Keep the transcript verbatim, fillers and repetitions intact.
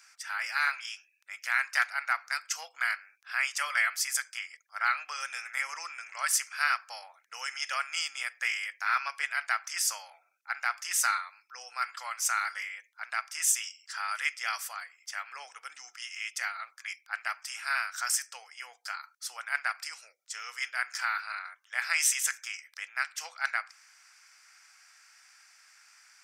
ใช้อ้างอิงในการจัดอันดับนักชกนั้นให้เจ้าแหลมศรีสะเกษรั้งเบอร์หนึ่งในรุ่นหนึ่งร้อยสิบห้าปอนด์โดยมีดอนนี่เนียเตตามมาเป็นอันดับที่สองอันดับที่สามโรมันกอนซาเลสอันดับที่สี่คาริสยาไฟแชมป์โลก ดับเบิลยู บี เอ จากอังกฤษอันดับที่ห้าคาซิโตะอิโอกะส่วนอันดับที่หกเจอวินอันคาฮานและให้ศรีสะเกษเป็นนักชกอันดับ